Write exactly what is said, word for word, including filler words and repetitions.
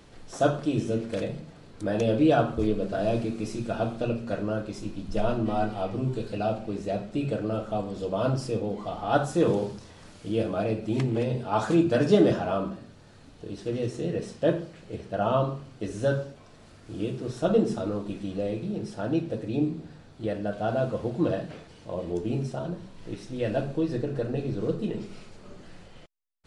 सबकी इज्जत करें। मैंने अभी आपको ये बताया कि किसी का हक तलब करना, किसी की जान माल आबरू के ख़िलाफ़ कोई ज़्यादती करना, खा वो ज़ुबान से हो खा हाथ से हो, ये हमारे दीन में आखिरी दर्जे में हराम है। तो इस वजह से रिस्पेक्ट, एहतराम, इज़्ज़त ये तो सब इंसानों की की जाएगी। इंसानी तकरीम ये अल्लाह ताला का हुक्म है और वो भी इंसान है, तो इसलिए अलग कोई जिक्र करने की ज़रूरत ही नहीं।